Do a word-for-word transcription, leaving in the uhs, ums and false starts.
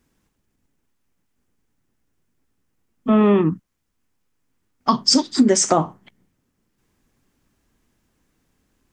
うん。あ、そうなんですか。